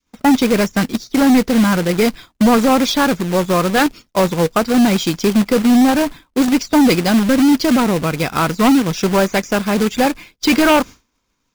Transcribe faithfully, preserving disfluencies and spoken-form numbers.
Afg'on chegarasidan ikki kilometr naridagi Mozori Sharif bozorida oziq-ovqat va maishiy texnika buyumlari O'zbekistondagidan bir necha barobarga arzon va shu bois aksar haydovchilar chegara